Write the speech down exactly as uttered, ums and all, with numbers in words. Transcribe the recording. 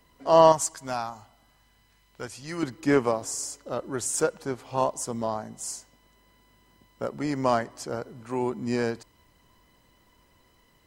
Ask now that you would give us uh, receptive hearts and minds, that we might uh, draw near to